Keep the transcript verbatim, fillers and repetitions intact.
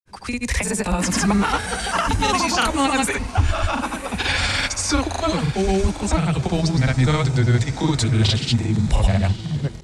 qui très heureusement. Sur quoi repose, repose la méthode d'écoute de la chaque idée d'une programme.